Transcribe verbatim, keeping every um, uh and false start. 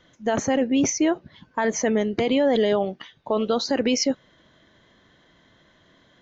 Da servicio al Cementerio de León, con dos servicios.